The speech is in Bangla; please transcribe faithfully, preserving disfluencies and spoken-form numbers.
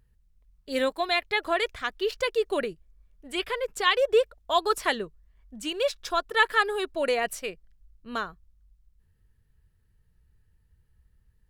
এরকম একটা ঘরে থাকিসটা কী করে যেখানে চারিদিক অগোছালো, জিনিস ছত্রাখান হয়ে পড়ে আছে? মা